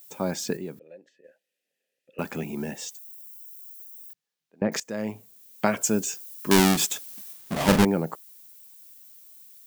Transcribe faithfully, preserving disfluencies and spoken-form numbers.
entire city of Valencia. But luckily he missed. The next day, battered, bruised, and hobbling on a